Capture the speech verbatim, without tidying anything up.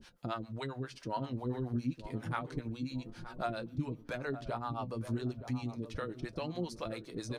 um, where we're strong, where we're weak, and how can we uh, do a better job of really being the church. It's almost like as if